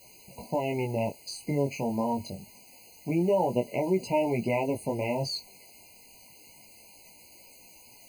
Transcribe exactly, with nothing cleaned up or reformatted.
climbing that spiritual mountain. We know that every time we gather for Mass,